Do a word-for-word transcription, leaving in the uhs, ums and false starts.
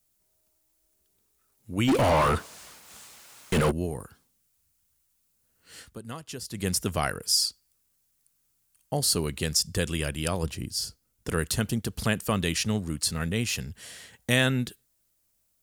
We are in a war. But not just against the virus, also against deadly ideologies that are attempting to plant foundational roots in our nation, and